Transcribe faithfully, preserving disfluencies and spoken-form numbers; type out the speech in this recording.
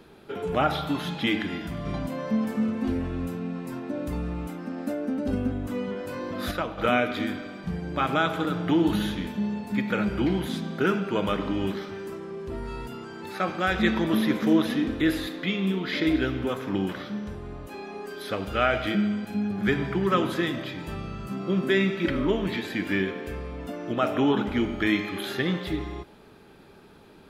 Vastos Tigre. Saudade, palavra doce que traduz tanto amargor. Saudade é como se fosse espinho cheirando a flor. Saudade, ventura ausente, um bem que longe se vê, uma dor que o peito sente,